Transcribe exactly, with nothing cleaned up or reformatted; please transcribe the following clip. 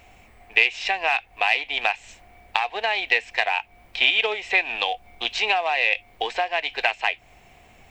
列車が参ります。危ないですから黄色い線の内側へお下がりください。